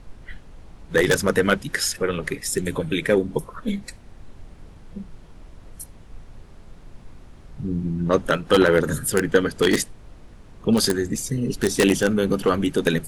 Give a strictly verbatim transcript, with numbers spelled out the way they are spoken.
De ahí las matemáticas fueron lo que se me complicaba un poco. No tanto, la verdad. Ahorita me estoy, ¿cómo se les dice? Especializando en otro ámbito del